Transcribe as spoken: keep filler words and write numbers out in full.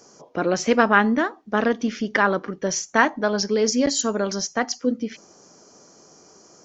per la seva banda, va ratificar la potestat de l'Església sobre els estats pontificis.